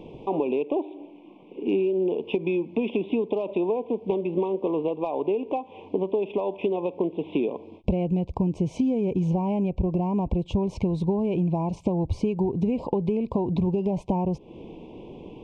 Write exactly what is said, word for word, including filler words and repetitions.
Letos in če bi prišli vsi otroci v vrtec, nam bi zmanjkalo za dva oddelka, zato je šla občina v koncesijo. Predmet koncesije je izvajanje programa predšolske vzgoje in varstva v obsegu dveh oddelkov drugega starosti.